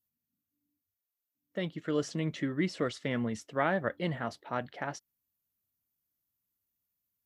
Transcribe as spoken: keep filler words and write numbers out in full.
Thank you for listening to Resource Families Thrive, our in house podcast.